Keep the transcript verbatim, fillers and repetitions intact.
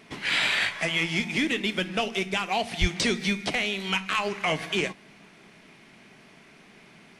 And you, you, you didn't even know it got off you till you came out of it.